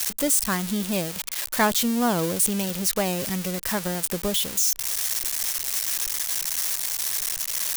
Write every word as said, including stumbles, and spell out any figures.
but this time he hid, crouching low as he made his way under the cover of the bushes.